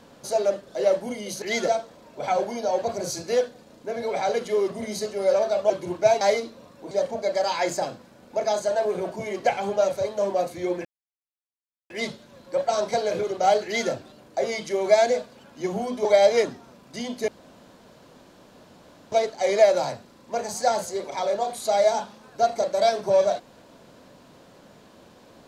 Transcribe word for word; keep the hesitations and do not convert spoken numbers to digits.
sallam ayaa gurigiisa ciida waxa ugu yimid Abu Bakr Siddiq nabiga waxa la joogay gurigiisa joogay laba gabdhood durbaanay waxay ku garaacaysan markaas nabigu wuxuu ku yiri da'huma fa innahuma fi yawm ciid gabdhaan kala xur maal ciida ayay joogaan yahuud ogaadeen diinta qayb ay leedahay marka sidaas waxa la inoo tusayaa dadka dareenkooda